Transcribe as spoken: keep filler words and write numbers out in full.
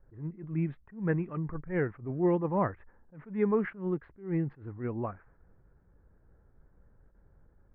it leaves too many unprepared for the world of art and for the emotional experiences of real life.